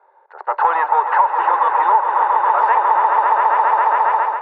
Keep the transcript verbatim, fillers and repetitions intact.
Das Patrouillenboot kauft sich unsere Piloten.